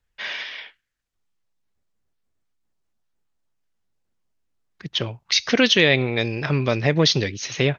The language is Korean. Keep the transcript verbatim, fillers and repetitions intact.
그쵸. 혹시 크루즈 여행은 한번 해보신 적 있으세요?